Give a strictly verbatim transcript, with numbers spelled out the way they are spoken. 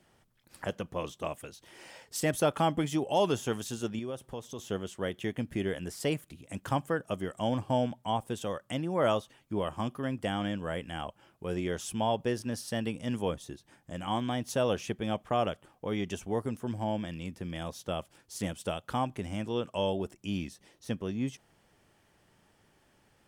at the post office. Stamps dot com brings you all the services of the U S Postal Service right to your computer in the safety and comfort of your own home, office, or anywhere else you are hunkering down in right now. Whether you're a small business sending invoices, an online seller shipping out product, or you're just working from home and need to mail stuff, Stamps dot com can handle it all with ease. Simply use